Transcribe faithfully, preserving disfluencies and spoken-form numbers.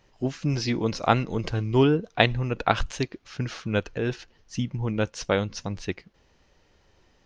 Rufen Sie uns an unter null einhundertachtzig fünfhundertelf siebenhundertzweiundzwanzig.